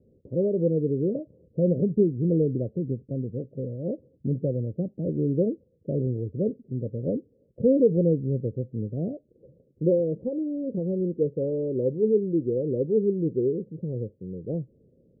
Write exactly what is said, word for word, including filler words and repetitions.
바로바로 보내드리고요. 저희는 홈페이지 히말라야 미라클 게시판도 좋고요. 문자번호 샵 팔구일공, 짧은 거 오십 원, 긴거 백 원, 콩으로 보내주셔도 좋습니다. 네, 삼이사사님께서 러브홀릭의 러브홀릭을 신청하셨습니다.